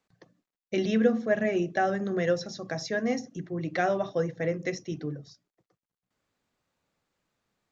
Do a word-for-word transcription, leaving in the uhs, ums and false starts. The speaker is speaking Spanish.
El libro fue reeditado en numerosas ocasiones y publicado bajo diferentes títulos.